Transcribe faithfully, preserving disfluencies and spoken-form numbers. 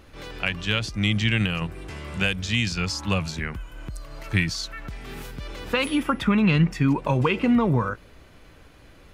I just need you to know that Jesus loves you. Peace. Thank you for tuning in to Awaken the Word.